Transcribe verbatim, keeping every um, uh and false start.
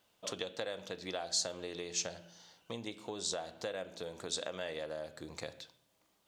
hogy a teremtett világ szemlélése mindig hozzá teremtőnkhöz emelje lelkünket.